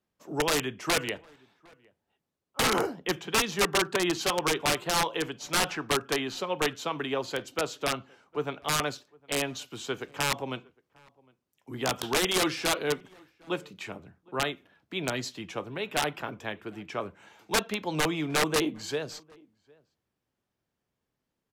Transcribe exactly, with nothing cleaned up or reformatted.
related trivia. If today's your birthday, you celebrate like hell. If it's not your birthday, you celebrate somebody else. That's best done with an honest and specific compliment. We got the radio show. Uh, lift each other, right? Be nice to each other. Make eye contact with each other. Let people know you know they exist.